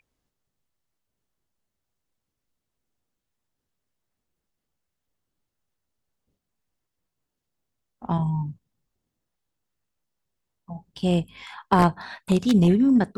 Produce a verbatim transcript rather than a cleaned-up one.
Ờ, ok. Ờ, thế thì nếu như mà